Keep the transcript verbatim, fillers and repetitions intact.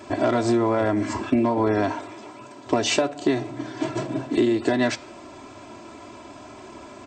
развиваем новые площадки и, конечно,